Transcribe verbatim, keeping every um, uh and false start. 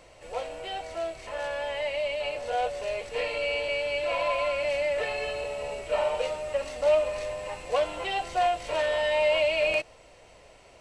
Wonderful time of the year, with the most wonderful time.